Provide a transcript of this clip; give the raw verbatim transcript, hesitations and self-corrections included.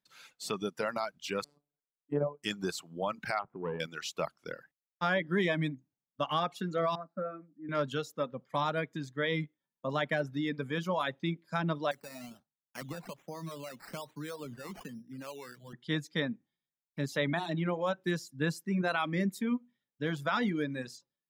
so that they're not just, you know, in this one pathway and they're stuck there. I agree. I mean, the options are awesome. You know, just the, the product is great. But like as the individual, I think kind of like, a, I guess, a form of like self-realization, you know, where, where kids can can say, man, you know what, this this thing that I'm into, there's value in this.